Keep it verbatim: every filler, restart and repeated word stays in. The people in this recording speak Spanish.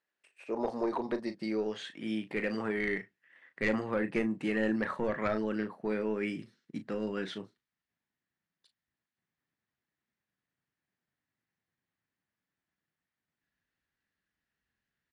somos muy competitivos y queremos ir, queremos ver quién tiene el mejor rango en el juego y, y todo eso.